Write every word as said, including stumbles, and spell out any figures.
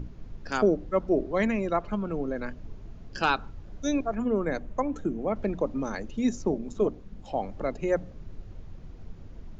ถูกระบุไว้ในรัฐธรรมนูญเลยนะครับซึ่งรัฐธรรมนูญเนี่ยต้องถือว่าเป็นกฎหมายที่สูงสุดของประเทศ